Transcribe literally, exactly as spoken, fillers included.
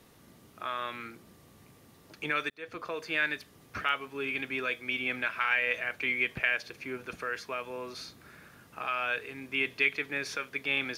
Um, you know, the difficulty on it's probably going to be like medium to high after you get past a few of the first levels. Uh, and the addictiveness of the game is